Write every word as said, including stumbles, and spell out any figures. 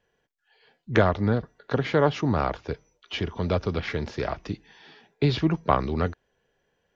Gardner crescerà su Marte, circondato da scienziati, e sviluppando una